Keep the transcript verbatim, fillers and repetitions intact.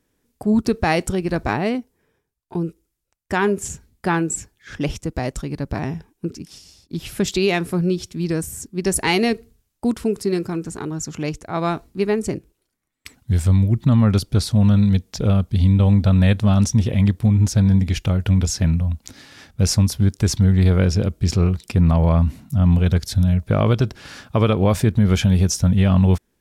gute Beiträge dabei und ganz, ganz schlechte Beiträge dabei. Und ich, ich verstehe einfach nicht, wie das, wie das eine gut funktionieren kann und das andere so schlecht. Aber wir werden sehen. Wir vermuten einmal, dass Personen mit äh, Behinderung dann nicht wahnsinnig eingebunden sind in die Gestaltung der Sendung, weil sonst wird das möglicherweise ein bisschen genauer ähm, redaktionell bearbeitet. Aber der Orf wird mir wahrscheinlich jetzt dann eher anrufen